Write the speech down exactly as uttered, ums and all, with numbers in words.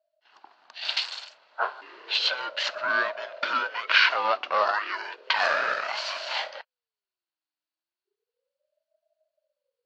Subscribe and comment shot or you